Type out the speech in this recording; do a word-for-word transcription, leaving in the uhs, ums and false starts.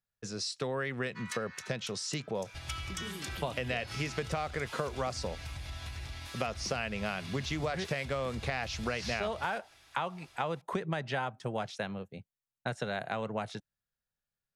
is a story written for a potential sequel, Fuck and that he's been talking to Kurt Russell about signing on. Would you watch Tango and Cash right now? So I, I'll, I would quit my job to watch that movie. That's what I, I would watch it.